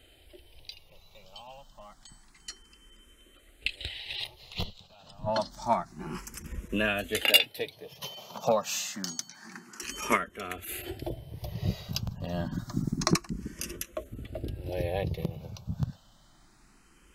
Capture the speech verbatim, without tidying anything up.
Take it all apart. All apart now. Now I just gotta take this horseshoe part off. Yeah. The way I do.